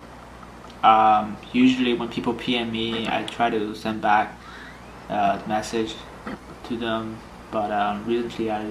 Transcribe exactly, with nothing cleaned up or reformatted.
Um, usually when people P M me, I try to send back a message to them, but um, recently I